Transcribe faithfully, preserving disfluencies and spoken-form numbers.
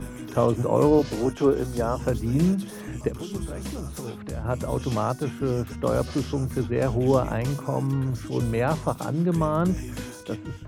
tausend Euro brutto im Jahr verdienen. Der Bundesrechnungshof, der hat automatische Steuerprüfungen für sehr hohe Einkommen schon mehrfach angemahnt. Das ist